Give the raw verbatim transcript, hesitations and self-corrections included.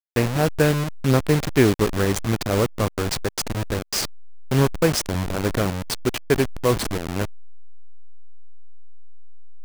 They had then nothing to do but raise the metallic bumpers fixed in the base, and replace them by the guns, which fitted closely on them.